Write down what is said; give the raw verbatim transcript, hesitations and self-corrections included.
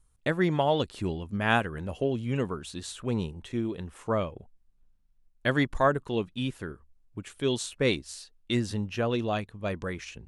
Every molecule of matter in the whole universe is swinging to and fro. Every particle of ether which fills space is in jelly-like vibration.